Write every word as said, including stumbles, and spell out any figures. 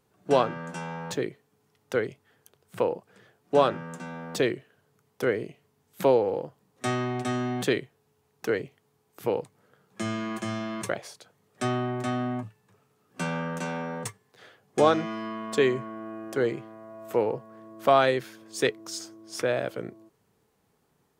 One, two, three, four. One, two, three, four. Two, three, four. Rest. One, two, three, four, five, six, seven,